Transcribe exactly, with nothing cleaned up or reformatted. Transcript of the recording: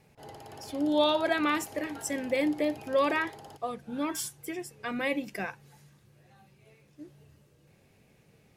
Su obra más trascendente, "Flora of North America.